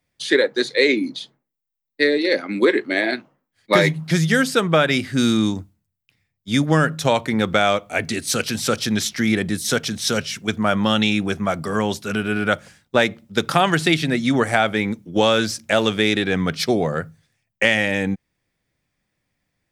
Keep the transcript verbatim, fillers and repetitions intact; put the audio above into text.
shit at this age, yeah, yeah, I'm with it, man. Like, because you're somebody who you weren't talking about, I did such and such in the street, I did such and such with my money, with my girls, da da da da da. Like, the conversation that you were having was elevated and mature, and